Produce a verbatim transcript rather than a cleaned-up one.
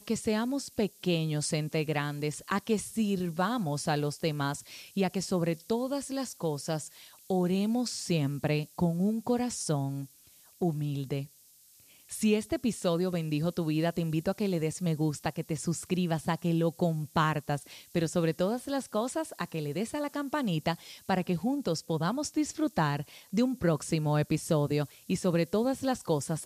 que seamos pequeños entre grandes, a que sirvamos a los demás y a que sobre todas las cosas oremos siempre con un corazón humilde. Si este episodio bendijo tu vida, te invito a que le des me gusta, que te suscribas, a que lo compartas, pero sobre todas las cosas, a que le des a la campanita para que juntos podamos disfrutar de un próximo episodio y sobre todas las cosas,